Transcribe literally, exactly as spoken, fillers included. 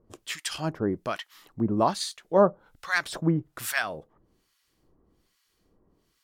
too tawdry, but we lust, or perhaps we gvel.